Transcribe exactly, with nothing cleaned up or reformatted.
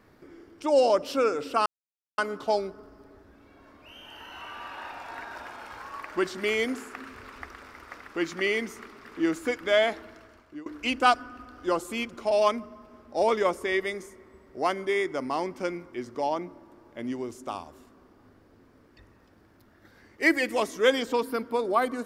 坐赤山空, which means, which means you sit there, you eat up your seed corn, all your savings. One day the mountain is gone and you will starve. If it was really so simple, why do you